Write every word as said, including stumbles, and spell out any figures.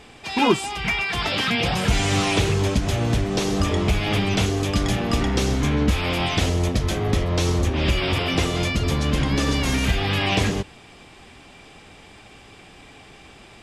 Tuz.